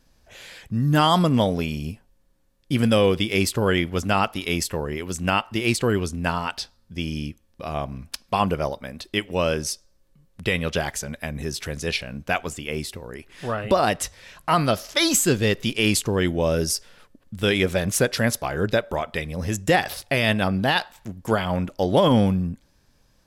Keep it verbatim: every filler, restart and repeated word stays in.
Nominally, even though the A story was not the A story, it was not the A story was not the um, bomb development. It was Daniel Jackson and his transition. That was the A story. Right. But on the face of it, the A story was the events that transpired that brought Daniel his death. And on that ground alone,